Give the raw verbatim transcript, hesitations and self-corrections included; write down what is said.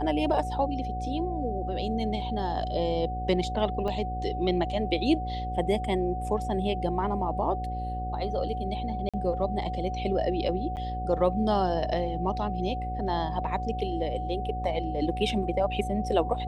أنا ليّا بقى أصحابي اللي في الteam وبما إن إن إحنا آآ بنشتغل كل واحد من مكان بعيد، فده كان فرصة إن هي تجمّعنا مع بعض، وعايزة أقول لِك إن إحنا هناك جرّبنا أكلات حلوة أوي، أوي، جرّبنا آآ مطعم هناك أنا هابعت لِك ال الlink بتاع الlocation بتاعه بحيث إن أنتِ لو رُحتِ